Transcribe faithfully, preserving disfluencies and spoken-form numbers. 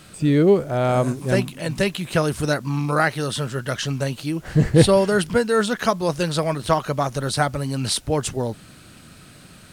You. Um, uh, thank, and thank you, Kelly, for that miraculous introduction. Thank you. So there's been there's a couple of things I want to talk about that is happening in the sports world.